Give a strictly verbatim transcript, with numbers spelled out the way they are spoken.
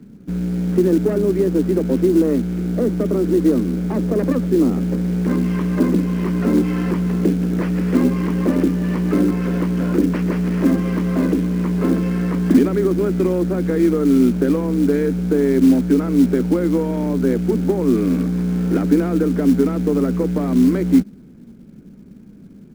sin el cual no hubiese sido posible esta transmisión. Hasta la próxima. Bien, amigos nuestros, ha caído el telón de este emocionante juego de fútbol, la final del campeonato de la Copa México.